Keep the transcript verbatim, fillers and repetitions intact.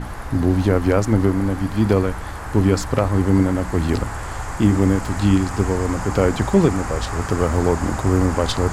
Був я в'язним, ви мене відвідали, був я спраглий, ви мене напоїли. І вони тоді здивовано питають, і коли ми бачили тебе голодним, коли ми бачили